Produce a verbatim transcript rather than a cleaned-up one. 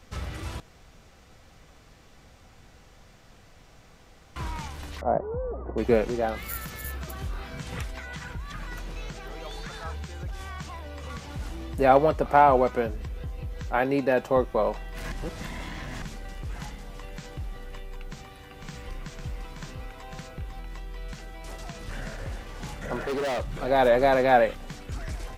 Alright, we good, we got him. Yeah, I want the power weapon. I need that torque bow. Come pick it up. I got it, I got it, I got it.